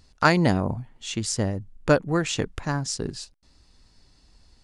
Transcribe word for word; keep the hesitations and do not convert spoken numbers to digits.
"I know," she said, "but worship passes."